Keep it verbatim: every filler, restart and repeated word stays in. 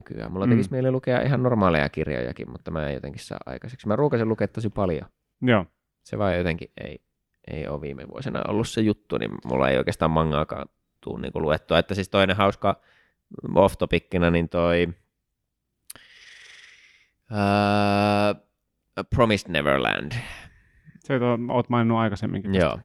nykyään. Mulla mm. tekisi mieli lukea ihan normaaleja kirjojakin, mutta mä en jotenkin saa aikaiseksi. Mä ruukasin lukea tosi paljon. Joo. Se vaan jotenkin ei, ei ole viime vuosina ollut se juttu, niin mulla ei oikeastaan mangaakaan tule niin kuin luettua. Että siis toinen hauska off-topikkina, niin toi uh, Promised Neverland. Se oot maininnut aikaisemminkin. Joo,